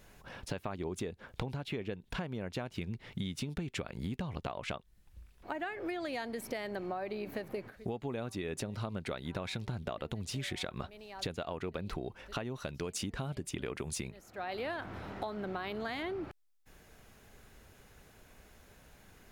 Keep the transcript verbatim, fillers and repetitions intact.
才发邮件同他确认泰米尔家庭已经被转移到了岛上。我不了解将他们转移到圣诞岛的动机是什么。现在澳洲本土还有很多其他的寄留中心。